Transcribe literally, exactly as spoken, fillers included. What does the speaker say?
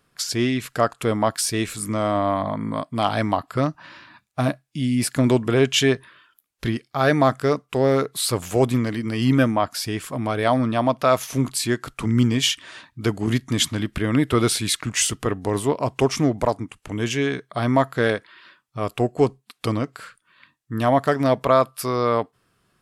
Save, както е MagSafe на, на, на iMac-а. А, и искам да отбележа, че при iMac-а той се води, нали, на име MagSafe, ама реално няма тая функция, като минеш, да го ритнеш, нали, примерно, и той да се изключи супер бързо, а точно обратното, понеже iMac е а, толкова тънък, няма как да направят а,